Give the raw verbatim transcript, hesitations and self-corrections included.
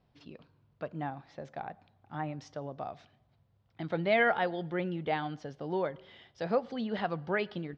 you. But no, says God, I am still above. And from there I will bring you down, says the Lord. So hopefully you have a break in your